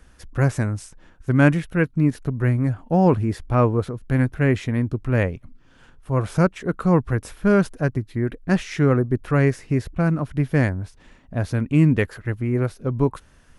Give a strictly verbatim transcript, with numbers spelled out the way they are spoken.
presence, the magistrate needs to bring all his powers of penetration into play, for such a culprit's first attitude as surely betrays his plan of defense, as an index reveals a book's